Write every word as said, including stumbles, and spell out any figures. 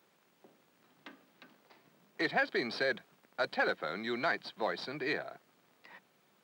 It has been said, a telephone unites voice and ear.